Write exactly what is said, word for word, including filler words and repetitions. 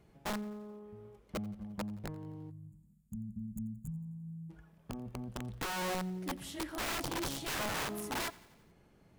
Ty przychodzisz jak